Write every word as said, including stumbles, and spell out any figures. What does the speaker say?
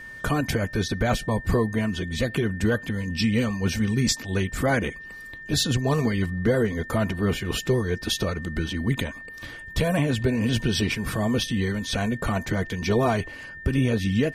contract as the basketball program's executive director and G M was released late Friday. This is one way of burying a controversial story at the start of a busy weekend. Tanner has been in his position for almost a year and signed a contract in July, but he has yet